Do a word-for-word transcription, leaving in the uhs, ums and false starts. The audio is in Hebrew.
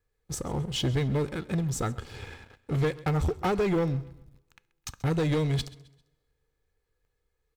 שבעים, לא, אין, אין לי מושג. ואנחנו עד היום, עד היום יש